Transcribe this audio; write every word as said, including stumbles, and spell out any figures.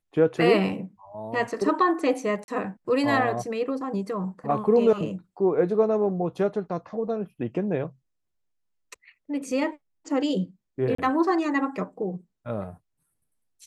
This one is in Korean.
지하철이? 네. 아, 지하철 그러, 첫 번째 지하철. 우리나라로 아, 치면 일 호선이죠. 아, 그런 그러면 게. 그 애즈가나면 뭐 지하철 다 타고 다닐 수도 있겠네요. 근데 지하철이 예. 일단 호선이 하나밖에 없고 어.